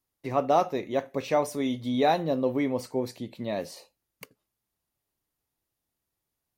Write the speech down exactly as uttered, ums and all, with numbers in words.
згадати, як почав свої діяння новий московський князь